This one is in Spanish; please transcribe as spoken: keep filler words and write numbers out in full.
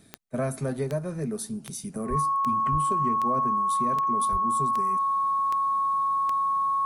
Tras la llegada de los inquisidores, incluso llegó a denunciar los abusos de estos.